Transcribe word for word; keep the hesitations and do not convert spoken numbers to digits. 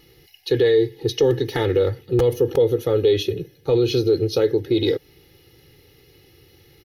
Today, Historica Canada, a not-for-profit foundation, publishes the encyclopedia.